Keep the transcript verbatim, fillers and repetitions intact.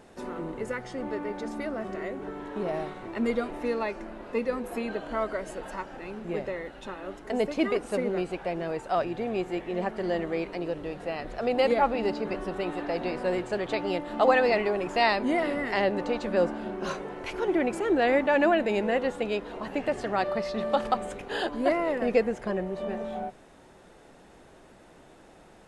From is actually that they just feel left out. Yeah. And they don't feel like they don't see the progress that's happening yeah. with their child. And the tidbits of the music they know is, oh, you do music, you have to learn to read, and you've got to do exams. I mean, they're yeah. probably the tidbits of things that they do. So they're sort of checking in, oh, when are we going to do an exam? Yeah, yeah. And the teacher feels, oh, they've got to do an exam, they don't know anything. And they're just thinking, oh, I think that's the right question to ask. Yeah. You get this kind of mishmash.